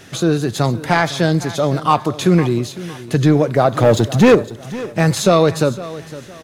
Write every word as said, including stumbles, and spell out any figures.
its own passions, its own opportunities to do what God calls it to do. And so it's a